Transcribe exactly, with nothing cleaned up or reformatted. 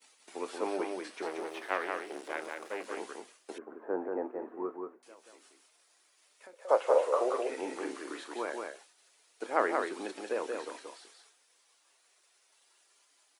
for some weeks during which Harry and Dan Clavering turned against his work. That's what I call it in Bloomsbury Square. But Harry was with Mister Selby's office.